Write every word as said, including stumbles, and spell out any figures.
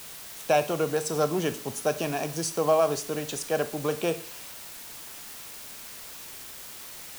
v této době se zadlužit. V podstatě neexistovala v historii České republiky